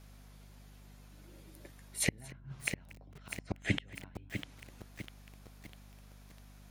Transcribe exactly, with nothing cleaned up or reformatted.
C'est là qu'elle rencontra son futur mari.